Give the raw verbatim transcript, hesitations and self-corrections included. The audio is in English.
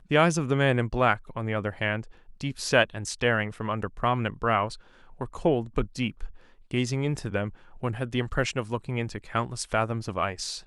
The eyes of the man in black, on the other hand, deep set and staring from under prominent brows, were cold but deep. Gazing into them, one had the impression of looking into countless fathoms of ice.